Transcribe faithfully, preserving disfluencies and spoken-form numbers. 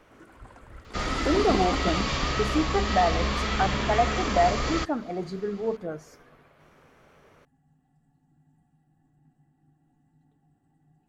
In the voting, the secret ballots are collected directly from eligible voters.